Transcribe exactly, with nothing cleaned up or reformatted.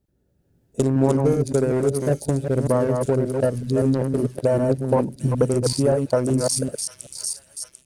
El mono del cerebro está conservado por estar lleno el cráneo con imbricaciones calizas.